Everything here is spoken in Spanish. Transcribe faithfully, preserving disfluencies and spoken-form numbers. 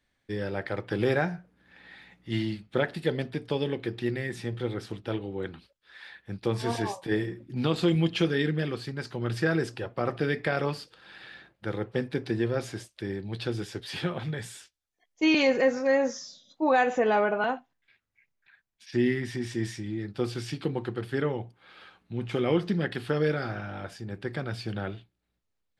eh, a la cartelera y prácticamente todo lo que tiene siempre resulta algo bueno. Entonces, Oh, este, no soy mucho de irme a los cines comerciales, que aparte de caros, de repente te llevas, este, muchas decepciones. sí, es, es, es jugarse, la verdad. Sí, sí, sí, sí. Entonces sí, como que prefiero mucho. La última que fue a ver a Cineteca Nacional.